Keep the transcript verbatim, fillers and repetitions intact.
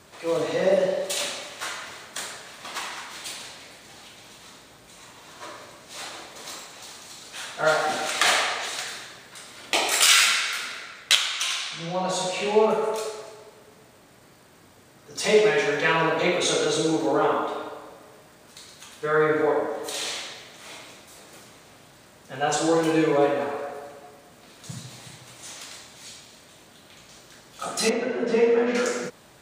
Go ahead. All right. You want to secure the tape measure down on the paper so it doesn't move around. Very important. And that's what we're going to do right now. I'm taping the tape measure